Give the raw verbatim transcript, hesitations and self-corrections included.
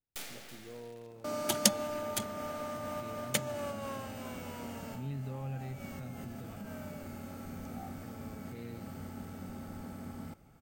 Mil dólares.